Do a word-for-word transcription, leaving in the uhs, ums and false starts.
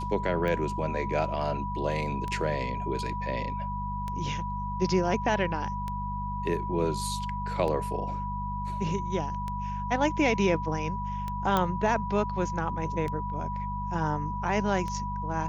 book I read was When They Got on Blaine the Train, Who Is a Pain. Yeah. Did you like that or not? It was colorful. Yeah. I like the idea of Blaine. Um, that book was not my favorite book. Um, I liked Glass